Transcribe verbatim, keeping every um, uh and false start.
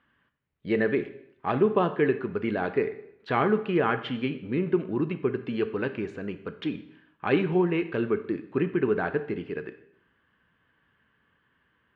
எனவே அலுபாக்களுக்கு பதிலாக சாளுக்கிய ஆட்சியை மீண்டும் உறுதிப்படுத்திய புலகேசனை பற்றி ஐஹோளே கல்வெட்டு குறிப்பிடுவதாக தெரிகிறது.